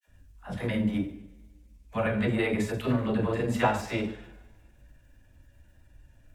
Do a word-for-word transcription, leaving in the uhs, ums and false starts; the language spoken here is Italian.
Altrimenti vorrebbe dire che se tu non lo depotenziassi